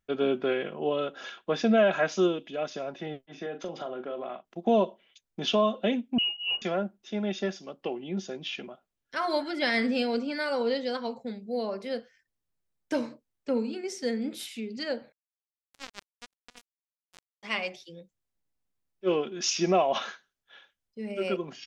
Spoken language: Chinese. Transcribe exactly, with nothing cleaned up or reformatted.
对对对，我我现在还是比较喜欢听一些正常的歌吧。不过你说，哎，你喜欢听那些什么抖音神曲吗？啊，我不喜欢听，我听到了我就觉得好恐怖哦，就抖抖音神曲，这不太爱听。就洗脑，就各对，种洗。